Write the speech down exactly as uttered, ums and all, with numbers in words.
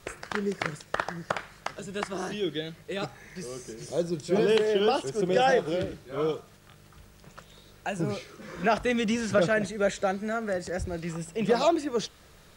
Also das war... See you, gell? Ja. Das okay. Also tschüss. Hey, macht's gut, geil. Ja. Also, nachdem wir dieses wahrscheinlich überstanden haben, werde ich erstmal dieses... Info wir haben es überstanden.